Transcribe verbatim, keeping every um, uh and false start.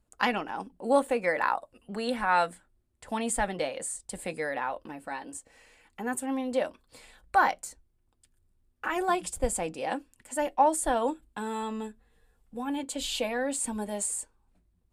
I don't know. We'll figure it out. We have twenty-seven days to figure it out, my friends. And that's what I'm going to do. But I liked this idea because I also um, wanted to share some of this